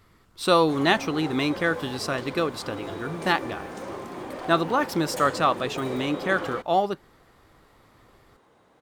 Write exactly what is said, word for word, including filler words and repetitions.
So, naturally, the main character decided to go to study under that guy. Now, the blacksmith starts out by showing the main character all the